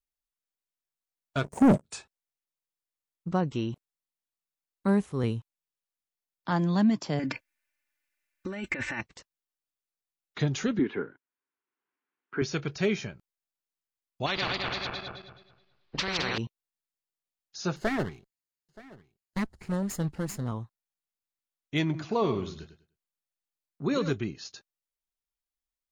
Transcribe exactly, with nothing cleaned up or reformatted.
Equipped. Buggy. Earthly. Unlimited. Lake effect. Contributor. Precipitation. Whiteout. Dreary. Safari. Up close and personal. Enclosed. Wildebeest.